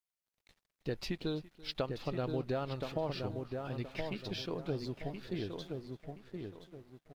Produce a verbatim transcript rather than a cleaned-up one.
Der Titel stammt von der modernen Forschung, eine kritische Untersuchung fehlt.